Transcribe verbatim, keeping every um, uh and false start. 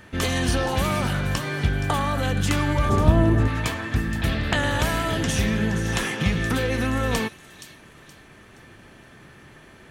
Is all, all that you want, and you, you play the role.